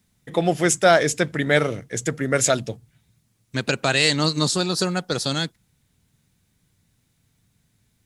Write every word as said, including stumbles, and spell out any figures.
¿Cómo fue esta, este, primer, este primer salto? Me preparé, no, no suelo ser una persona